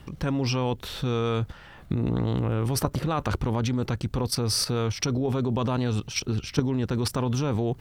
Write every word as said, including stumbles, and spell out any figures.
temu, że od w ostatnich latach prowadzimy taki proces szczegółowego badania, szczególnie tego starodrzewu,